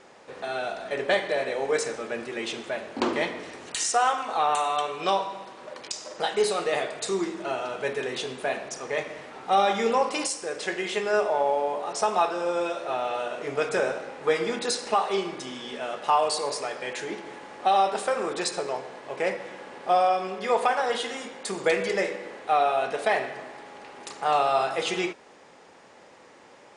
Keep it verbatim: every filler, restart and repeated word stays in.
Uh, at the back there, they always have a ventilation fan. Okay, some are not like this one. They have two uh, ventilation fans. Okay, uh, you notice the traditional or some other uh, inverter, when you just plug in the uh, power source like battery, uh, the fan will just turn on. Okay, um, you will find out actually to ventilate uh, the fan, uh, actually.